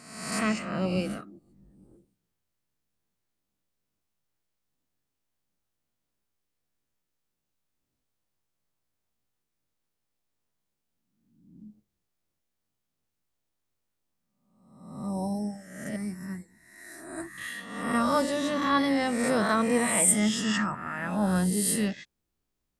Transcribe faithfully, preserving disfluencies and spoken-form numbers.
大肠的味道。哦，然后就是他那边不是有当地的海鲜市场嘛，然后我们就去